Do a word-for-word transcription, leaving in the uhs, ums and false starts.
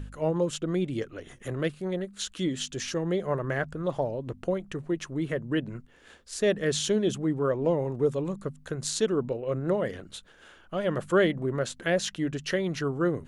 almost immediately, and making an excuse to show me on a map in the hall the point to which we had ridden, said as soon as we were alone with a look of considerable annoyance, "I am afraid we must ask you to change your room."